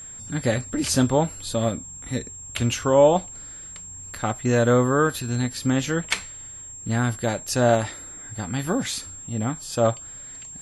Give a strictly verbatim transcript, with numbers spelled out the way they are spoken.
Okay, pretty simple. So I'll hit Control, copy that over to the next measure. Now I've got uh, I got my verse, you know. So